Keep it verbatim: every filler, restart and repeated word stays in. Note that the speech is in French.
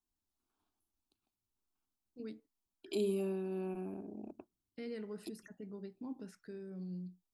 Oui. Et euh, Elle, elle refuse catégoriquement parce que, hum,